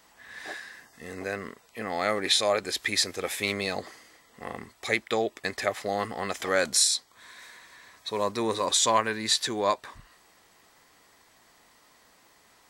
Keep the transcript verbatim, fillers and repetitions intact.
And then, you know, I already soldered this piece into the female. Um, pipe dope and Teflon on the threads. So what I'll do is I'll solder these two up.